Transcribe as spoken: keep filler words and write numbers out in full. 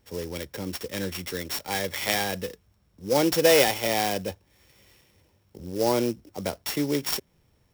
when it comes to energy drinks. I've had one today. I had one about two weeks